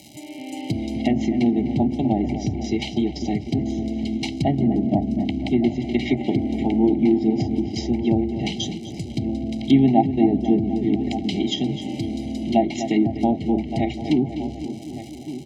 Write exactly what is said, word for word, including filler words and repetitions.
and significant compromises safety of cyclists, and in the back, it is difficult for road users to discern your intentions. Even after your journey to your destination, lights that you thought would have to